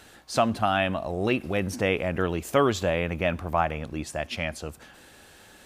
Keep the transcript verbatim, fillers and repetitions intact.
sometime late Wednesday and early Thursday, and again providing at least that chance of